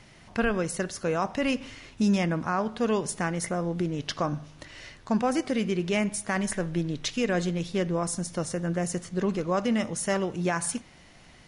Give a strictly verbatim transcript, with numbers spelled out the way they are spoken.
prvoj srpskoj operi i njenom autoru Stanislavu Biničkom. Kompozitor i dirigent Stanislav Binički rođen je hiljadu osamsto sedamdeset druge. godine u selu Jasik